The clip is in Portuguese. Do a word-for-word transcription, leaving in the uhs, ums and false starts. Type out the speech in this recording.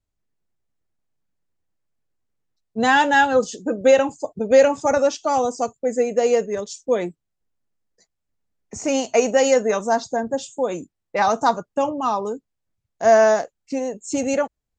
Não, não, eles beberam, beberam fora da escola, só que depois a ideia deles foi. Sim, a ideia deles às tantas foi. Ela estava tão mal, uh, que decidiram.